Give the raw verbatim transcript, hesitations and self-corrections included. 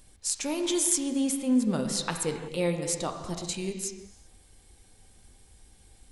Strangers see these things most, I said, airing the stock platitudes.